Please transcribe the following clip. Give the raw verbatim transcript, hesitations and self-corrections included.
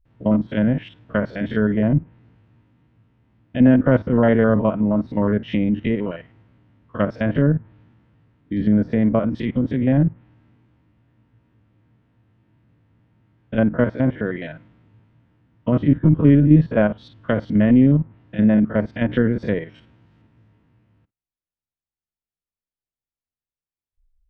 Once finished, press Enter again, and then press the right arrow button once more to change gateway. Press Enter, using the same button sequence again, then press Enter again. Once you've completed these steps, press Menu, and then press Enter to save.